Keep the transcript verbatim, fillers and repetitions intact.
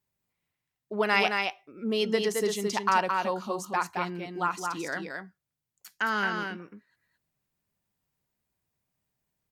when I, when I made the made decision, the decision to add a co-host, co-host back, back in last, last year. year. Um, um